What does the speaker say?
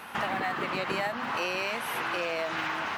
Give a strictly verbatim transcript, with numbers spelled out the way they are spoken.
Con anterioridad es eh,